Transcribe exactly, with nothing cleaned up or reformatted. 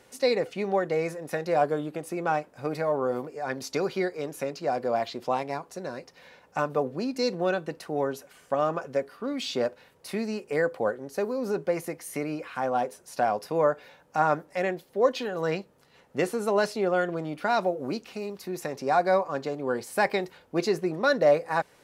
Stayed a few more days in Santiago. You can see my hotel room. I'm still here in Santiago, actually flying out tonight. Um, but we did one of the tours from the cruise ship to the airport. And so it was a basic city highlights style tour. Um, and unfortunately, this is a lesson you learn when you travel. We came to Santiago on January second, which is the Monday after